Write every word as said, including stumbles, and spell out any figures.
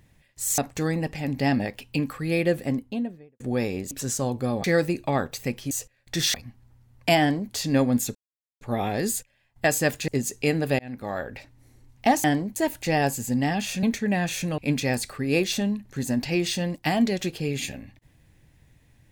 Up during the pandemic in creative and innovative ways keeps us all going. Share the art that keeps to sharing. And, to no one's surprise, S F Jazz is in the vanguard. S F Jazz is a national international in jazz creation, presentation, and education.